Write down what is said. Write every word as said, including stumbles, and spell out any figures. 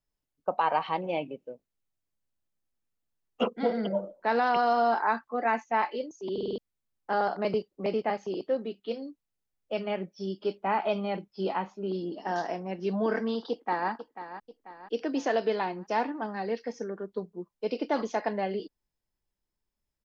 keparahannya gitu. Mm-mm. Kalau aku rasain sih uh, med- meditasi itu bikin energi kita, energi asli, uh, energi murni kita, kita, kita, itu bisa lebih lancar mengalir ke seluruh tubuh. Jadi kita bisa kendali.